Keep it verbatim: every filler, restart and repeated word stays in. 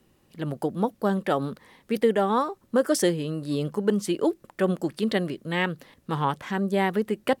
là một cột mốc quan trọng, vì từ đó mới có sự hiện diện của binh sĩ Úc trong cuộc chiến tranh Việt Nam mà họ tham gia với tư cách